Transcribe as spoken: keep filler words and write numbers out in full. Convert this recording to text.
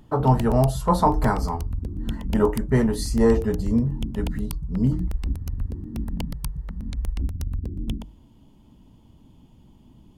d'environ soixante-quinze ans. Il occupait le siège de Digne depuis mille